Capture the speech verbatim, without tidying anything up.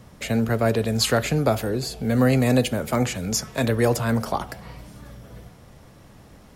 provided instruction buffers, memory management functions, and a real-time clock.